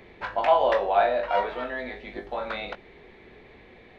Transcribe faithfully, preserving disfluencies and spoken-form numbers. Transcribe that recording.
Well, hello, Wyatt. I was wondering if you could point me...